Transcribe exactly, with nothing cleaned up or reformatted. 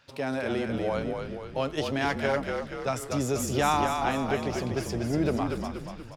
gerne erleben wollen. Und ich merke, dass dieses Jahr einen wirklich so ein bisschen müde macht.